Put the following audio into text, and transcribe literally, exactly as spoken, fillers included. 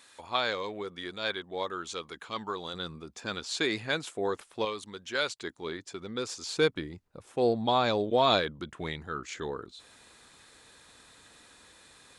Ohio, with the united waters of the Cumberland and the Tennessee, henceforth flows majestically to the Mississippi, a full mile wide between her shores.